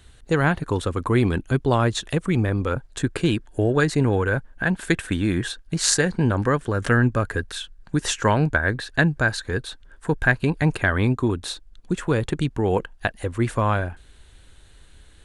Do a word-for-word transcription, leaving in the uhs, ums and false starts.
Their articles of agreement obliged every member to keep always in order and fit for use a certain number of leathern buckets, with strong bags and baskets for packing and carrying goods, which were to be brought at every fire.